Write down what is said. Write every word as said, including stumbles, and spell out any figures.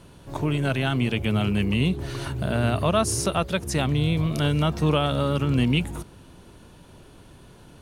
kulinariami regionalnymi e, oraz atrakcjami naturalnymi.